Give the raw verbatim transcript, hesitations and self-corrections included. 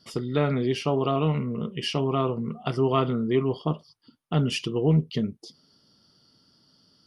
Tellan d icawraren, icawraren ad uɣalen d iluxeṛt, annect bɣun kkant.